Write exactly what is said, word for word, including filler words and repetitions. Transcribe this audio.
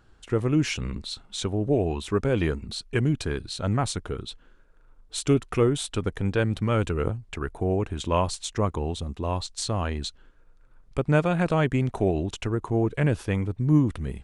revolutions, civil wars, rebellions, emuties, and massacres, stood close to the condemned murderer to record his last struggles and last sighs, but never had I been called to record anything that moved me